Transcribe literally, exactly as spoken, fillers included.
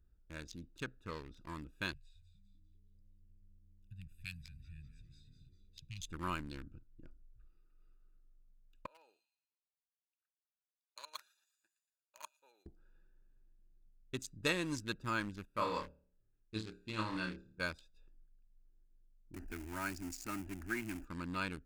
as he tiptoes on the fence. I think fence and fence is supposed to rhyme there, but yeah. Oh. Oh. Oh. It's then's the times a fellow is a feeling at his best, with the rising sun to greet him from a night of